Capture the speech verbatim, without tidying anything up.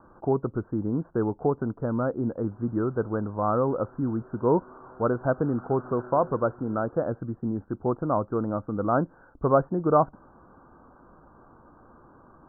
caught the proceedings. They were caught on camera in a video that went viral a few weeks ago. What has happened in court so far? Prabashini Naika, S A B C News reporter, now joining us on the line. Prabashini, good afternoon.